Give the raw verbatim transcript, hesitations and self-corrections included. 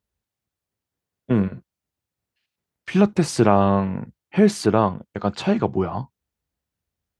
응. 필라테스랑 헬스랑 약간 차이가 뭐야?